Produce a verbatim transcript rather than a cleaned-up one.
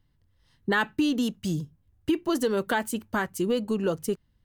Na P D P, People's Democratic Party wey Goodluck take